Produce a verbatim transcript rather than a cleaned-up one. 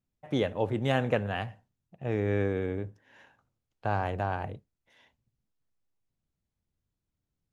เปลี่ยนโอปิเนียนกันนะเออได้ได้